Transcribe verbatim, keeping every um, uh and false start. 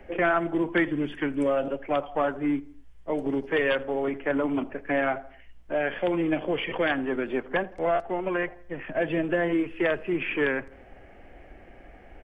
کە ئەم گروپەی دروست کردووە دەسەڵاتخوازی ئەو گروپەیە بۆ ئەوەی کە لەو منتەقەیە خەونی نەخۆشی خۆیان جێبەجێ بکەن و کۆمەڵێک ئەجێندای سیاسیش